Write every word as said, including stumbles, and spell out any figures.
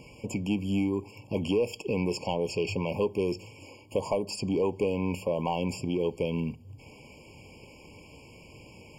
to give you a gift in this conversation. My hope is for hearts to be open, for our minds to be open.